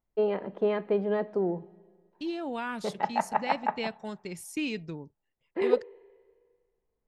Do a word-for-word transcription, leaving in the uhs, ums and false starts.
Quem, quem atende não é tu. E eu acho que isso deve ter acontecido. Eu